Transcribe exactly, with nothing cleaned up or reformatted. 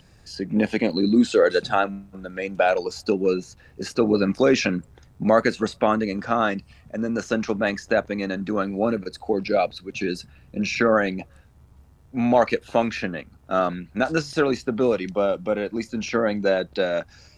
significantly looser at a time when the main battle is still was is still with inflation. Markets responding in kind, and then the central bank stepping in and doing one of its core jobs, which is ensuring market functioning. Um, not necessarily stability, but but at least ensuring that uh,